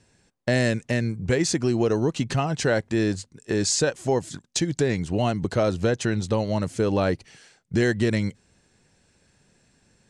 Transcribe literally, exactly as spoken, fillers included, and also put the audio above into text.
And and basically what a rookie contract is is set for two things. One, because veterans don't want to feel like they're getting